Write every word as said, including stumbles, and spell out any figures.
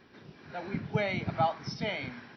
that we weigh about the same